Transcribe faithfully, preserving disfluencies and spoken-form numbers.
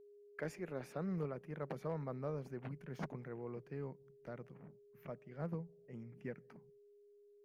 Casi rasando la tierra pasaban bandadas de buitres con revoloteo tardo, fatigado e incierto.